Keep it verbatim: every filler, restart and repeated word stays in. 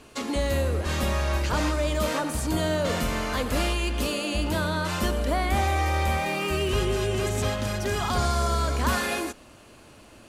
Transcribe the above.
No, come rain or come snow, I'm picking up the pace through all kinds.